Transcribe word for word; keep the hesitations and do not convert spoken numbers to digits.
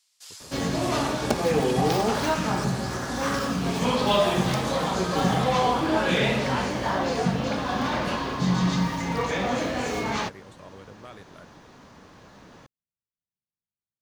eri osa-alueiden välillä.